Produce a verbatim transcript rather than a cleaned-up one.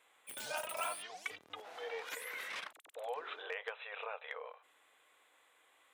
La radio que tú mereces. Wolf Legacy Radio.